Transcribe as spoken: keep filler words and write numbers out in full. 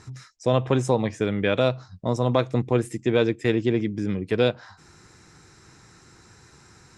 Sonra polis olmak istedim bir ara. Ondan sonra baktım polislik de birazcık tehlikeli gibi bizim ülkede.